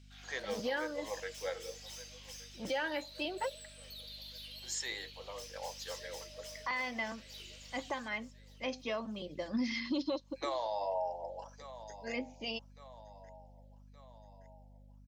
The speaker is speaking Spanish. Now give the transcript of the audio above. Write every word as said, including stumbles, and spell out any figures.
Que no, John no lo recuerdo. ¿John Steinbeck? Sí, por la última opción me voy. Porque... Ah, no, está mal. Es John Milton. No, no. Pues sí. No, no,